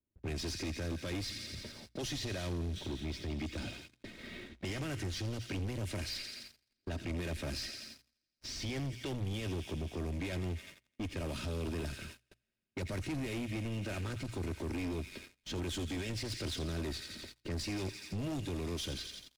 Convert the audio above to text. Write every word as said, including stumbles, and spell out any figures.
prensa escrita del país, o si será un columnista invitado. Me llama la atención la primera frase, la primera frase. Siento miedo como colombiano y trabajador del agro. Y a partir de ahí viene un dramático recorrido sobre sus vivencias personales que han sido muy dolorosas